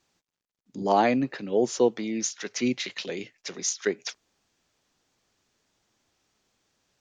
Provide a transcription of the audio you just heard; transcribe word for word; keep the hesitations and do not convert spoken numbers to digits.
Line can also be used strategically to restrict